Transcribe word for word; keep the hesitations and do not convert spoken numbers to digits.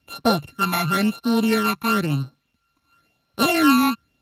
It's the Mahan Studio recording.